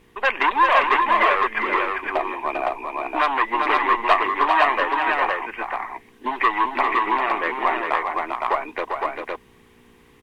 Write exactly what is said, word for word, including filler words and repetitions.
那领导的必要的主要是党的话呢，那么应该由党中央来支持党，应该由党中央来管管管的管的。